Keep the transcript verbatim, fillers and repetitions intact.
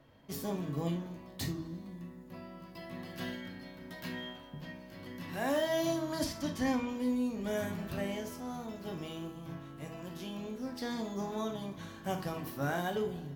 Yes, I'm going to. Hey, Mister Tambourine Man, play a song for me. In the jingle jangle morning, I come following.